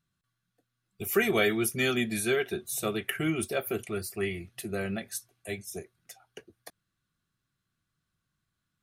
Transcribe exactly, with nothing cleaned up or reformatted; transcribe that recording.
The freeway was nearly deserted, so they cruised effortlessly to their next exit.